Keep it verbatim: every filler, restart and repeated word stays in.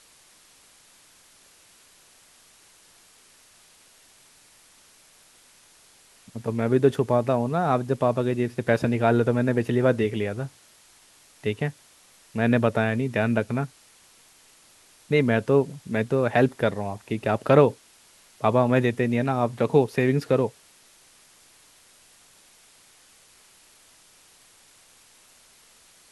तो मैं भी तो छुपाता हूँ ना, आप जब पापा के जेब से पैसा निकाल ले तो मैंने पिछली बार देख लिया था। ठीक है, मैंने बताया नहीं, ध्यान रखना। नहीं, मैं तो मैं तो हेल्प कर रहा हूँ आपकी कि आप करो। पापा हमें देते नहीं है ना, आप रखो, सेविंग्स करो।